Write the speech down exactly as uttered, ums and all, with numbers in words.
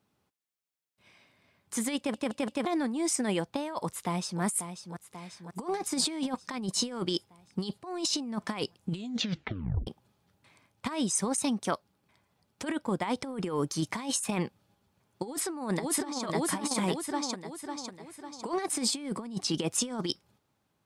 続いて、のニュースの予定をお伝えします。ごがつじゅうよっか日曜日、日本維新の会、タイ総選挙、トルコ大統領議会選、大相撲夏場所開催。ごがつじゅうごにち月曜日、